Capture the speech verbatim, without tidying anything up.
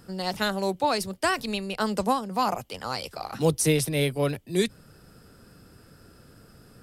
että hän haluaa pois, mutta tääkin Mimmi antoi vaan vartin aikaa. Mut siis niin kun nyt